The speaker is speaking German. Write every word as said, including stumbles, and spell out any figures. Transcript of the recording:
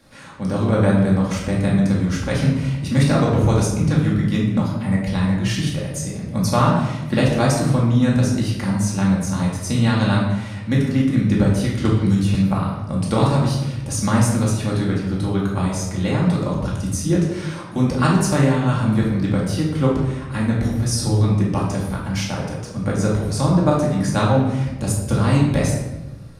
Und darüber werden wir noch später im Interview sprechen. Ich möchte aber, bevor das Interview beginnt, noch eine kleine Geschichte erzählen. Und zwar, vielleicht weißt du von mir, dass ich ganz lange Zeit, zehn Jahre lang, Mitglied im Debattierclub München war. Und dort habe ich das meiste, was ich heute über die Rhetorik weiß, gelernt und auch praktiziert. Und alle zwei Jahre haben wir im Debattierclub eine Professorendebatte veranstaltet. Und bei dieser Professorendebatte ging es darum, dass drei best